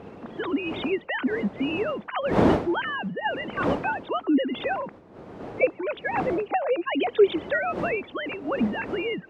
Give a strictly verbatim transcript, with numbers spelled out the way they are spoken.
So many she's founder and C E O of Scholarship Labs out in Halifax. Welcome to the show. Hey, Mister Abby, I guess we should start off by explaining what exactly is